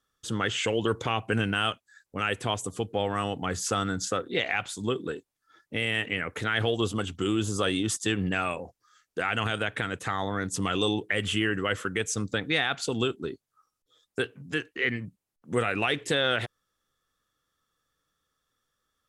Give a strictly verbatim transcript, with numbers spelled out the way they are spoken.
and my shoulder pop in and out when I toss the football around with my son and stuff. Yeah, absolutely. And, you know, can I hold as much booze as I used to? No, I don't have that kind of tolerance. Am I a little edgier? Do I forget something? Yeah, absolutely. The, the, and would I like to